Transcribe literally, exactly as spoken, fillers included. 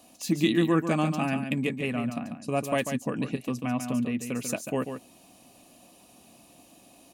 to get your work done on time and get paid on time. So that's why it's important to hit those milestone dates that are set forth.